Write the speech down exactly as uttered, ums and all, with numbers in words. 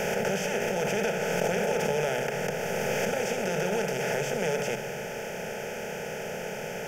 可是我觉得回过头来，赖清德的问题还是没有解。